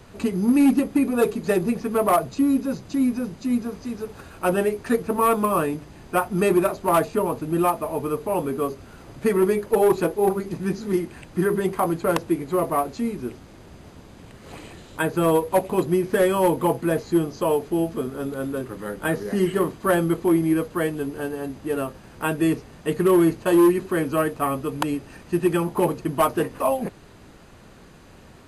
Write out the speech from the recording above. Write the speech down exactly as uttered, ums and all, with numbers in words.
keep meeting people, they keep saying things to me about Jesus, Jesus, Jesus, Jesus, and then it clicked to my mind that maybe that's why Sean wanted me like that over the phone, because people have been all said all week this week, people have been coming to her and speaking to her about Jesus. And so, of course, me saying, oh, God bless you and so forth, and, and, and, and, and seek a friend before you need a friend, and, and, and you know, and this, they can always tell you your friends are in times of need. You think I'm quoting, but I said, don't.